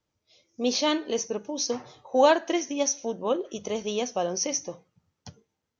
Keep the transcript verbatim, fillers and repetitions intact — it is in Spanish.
Millán les propuso jugar tres días fútbol y tres días baloncesto.